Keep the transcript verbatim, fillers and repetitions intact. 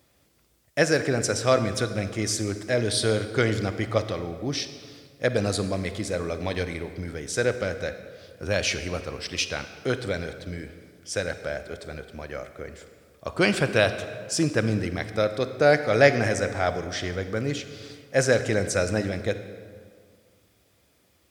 ezerkilencszázharmincötben készült először könyvnapi katalógus, ebben azonban még kizárólag magyar írók művei szerepeltek, az első hivatalos listán ötvenöt mű szerepelt, ötvenöt magyar könyv. A könyvhetet szinte mindig megtartották, a legnehezebb háborús években is, ezerkilencszáznegyvenkettő